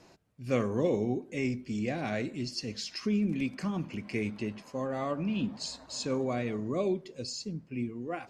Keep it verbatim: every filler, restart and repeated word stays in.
The Row A P I is extremely complicated for our needs, so I wrote a simply wrapped